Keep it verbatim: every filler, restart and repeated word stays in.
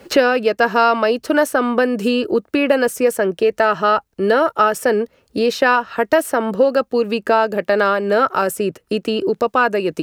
च यतः मैथुनसम्बन्धि उत्पीडनस्य संकेताः न आसन्, एषा हठसंभोगपूर्विका घटना न आसीत् इति उपपादयति।